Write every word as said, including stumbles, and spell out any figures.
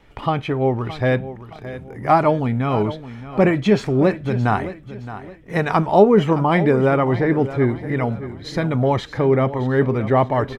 punch it over his head. God only knows. But it just lit the night. And I'm always reminded that I was able to, you know, send a Morse code up and we were able to drop our